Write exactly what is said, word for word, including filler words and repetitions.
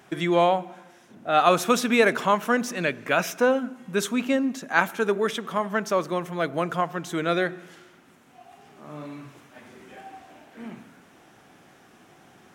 with you all. Uh, I was supposed to be at a conference in Augusta this weekend. After the worship conference, I was going from like one conference to another. Um,